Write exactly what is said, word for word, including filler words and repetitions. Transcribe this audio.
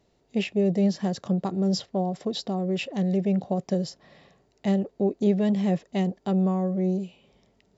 Each building has compartments for food storage and living quarters, and would even have an armoury.